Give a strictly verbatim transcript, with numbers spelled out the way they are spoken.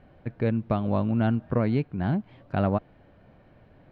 pangwangunan proyekna kalawan